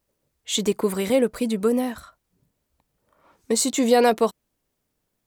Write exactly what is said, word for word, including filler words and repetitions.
Je découvrirai le prix du bonheur. Mais si tu viens n'importe